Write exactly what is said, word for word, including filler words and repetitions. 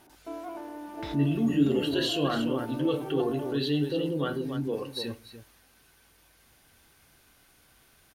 Nel luglio dello stesso anno i due attori presentano domanda di divorzio.